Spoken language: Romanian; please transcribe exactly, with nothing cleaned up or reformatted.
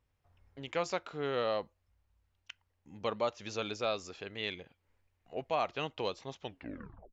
Din cauza că bărbații vizualizează femeile, o parte, nu toți, nu spun